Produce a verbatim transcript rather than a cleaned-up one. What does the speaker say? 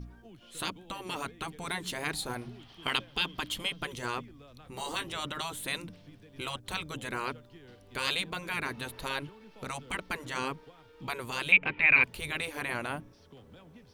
ਸਭ ਤੋਂ ਮਹੱਤਵਪੂਰਨ ਸ਼ਹਿਰ ਸਨ ਹੜੱਪਾ ਪੱਛਮੀ ਪੰਜਾਬ, ਮੋਹਨਜੋਦੜੋ ਸਿੰਧ, ਲੋਥਲ ਗੁਜਰਾਤ, ਕਾਲੀਬੰਗਾ ਰਾਜਸਥਾਨ, ਰੋਪੜ ਪੰਜਾਬ, ਬਨਵਾਲੀ ਅਤੇ ਰਾਖੀਗੜ੍ਹੀ ਹਰਿਆਣਾ।